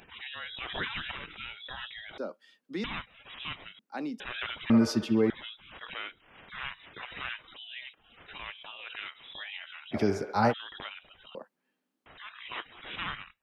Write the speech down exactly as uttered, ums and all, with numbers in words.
So, be I need to in this situation because I